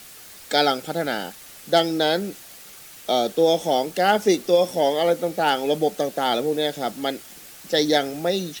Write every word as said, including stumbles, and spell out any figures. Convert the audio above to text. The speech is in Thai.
กำลังพัฒนาดังนั้นตัวของกราฟิกตัวของอะไรต่างๆระบบต่างๆแล้วพวกนี้ครับมันจะยังไม่